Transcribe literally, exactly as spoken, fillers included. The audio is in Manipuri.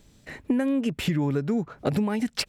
ꯅꯪꯒꯤ ꯐꯤꯔꯣꯜ ꯑꯗꯨ ꯑꯗꯨꯃꯥꯏꯅ